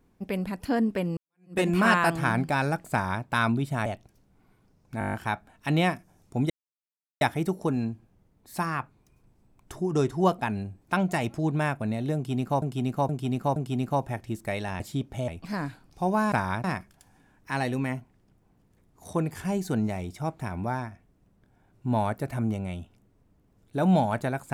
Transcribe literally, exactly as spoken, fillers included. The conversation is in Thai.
เป็นแพทเทิร์นเป็นเป็นมาตรฐานการรักษาตามวิชาแพทย์นะครับอันเนี้ยผมอยากให้ทุกคนทราบทั่วโดยทั่วกันตั้งใจพูดมากกว่านี้เรื่อง clinical clinical clinical clinical practice guideline อาชีพแพทย์เพราะว่าอะไรรู้ไหมคนไข้ส่วนใหญ่ชอบถามว่าหมอจะทำยังไงแล้วหมอจะรักษา